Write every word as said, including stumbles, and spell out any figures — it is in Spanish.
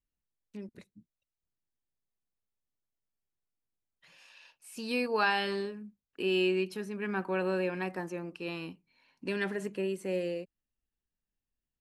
Impre- Sí, yo igual, eh, de hecho siempre me acuerdo de una canción que, de una frase que dice,